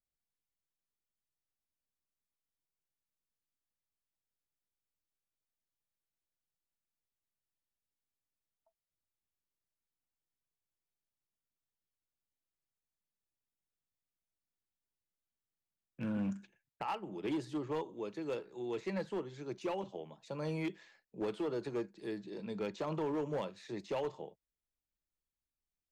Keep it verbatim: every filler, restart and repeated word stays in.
嗯，打卤的意思就是说我这个我现在做的是个浇头嘛，相当于我做的这个呃那个豇豆肉末是浇头。